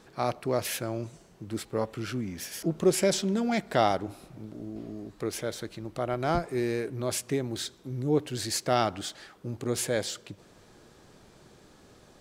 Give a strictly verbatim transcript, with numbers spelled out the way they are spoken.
a atuação dos próprios juízes. O processo não é caro, o processo aqui no Paraná. Eh, nós temos em outros estados um processo que